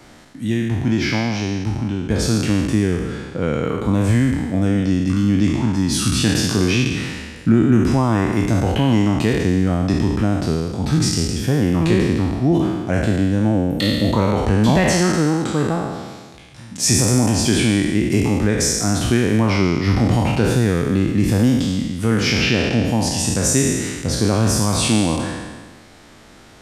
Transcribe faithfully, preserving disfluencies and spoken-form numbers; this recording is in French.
Il y a eu beaucoup d'échanges, il y a eu beaucoup de personnes qui ont été, euh, euh, qu'on a vues, on a eu des, des lignes d'écoute, des soutiens psychologiques. Le, le point est, est important, il y a une enquête, il y a eu un dépôt de plainte contre X qui a été fait, il y a une enquête qui est en cours, à laquelle évidemment on, on collabore pleinement. Qui patine un peu, vous ne trouvez pas? C'est certainement qu'une situation est, est complexe à instruire, et moi je, je comprends tout à fait euh, les, les familles qui veulent chercher à comprendre ce qui s'est passé, parce que la restauration... Euh,